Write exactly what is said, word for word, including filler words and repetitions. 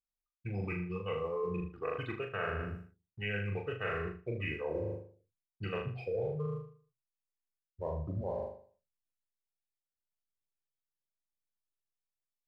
Nhưng mà mình ờ, mình giải thích cho khách hàng nghe, nhưng mà khách hàng không hiểu, nên là cũng khó lắm đó. Vâng, đúng rồi.